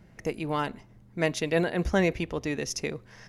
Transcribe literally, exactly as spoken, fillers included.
that you want mentioned, and, and plenty of people do this too.